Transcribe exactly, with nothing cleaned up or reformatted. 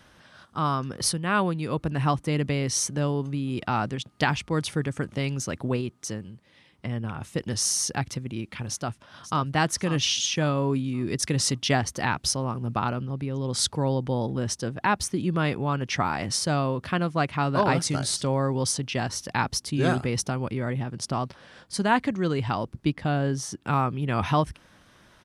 Um, so now when you open the health database, there'll be uh, there's dashboards for different things like weight and and uh, fitness activity kind of stuff. Um, that's going to show you, it's going to suggest apps along the bottom. There'll be a little scrollable list of apps that you might want to try. So kind of like how the oh, iTunes nice. Store will suggest apps to you yeah. based on what you already have installed. So that could really help because, um, you know, health